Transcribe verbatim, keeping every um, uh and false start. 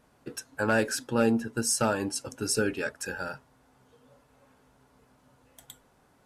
And I explained the signs of the zodiac to her.